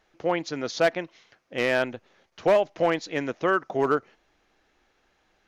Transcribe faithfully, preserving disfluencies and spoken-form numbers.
points in the second and twelve points in the third quarter.